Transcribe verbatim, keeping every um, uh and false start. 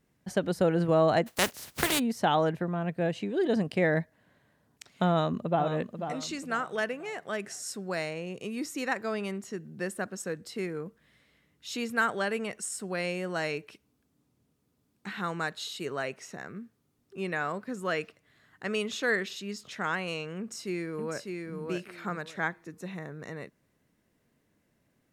This episode as well. I, that's pretty solid for Monica. She really doesn't care um, about um, it. About, and she's about not letting it like sway. And you see that going into this episode too. She's not letting it sway like how much she likes him, you know? Because like, I mean, sure, she's trying to to become attracted to him, and it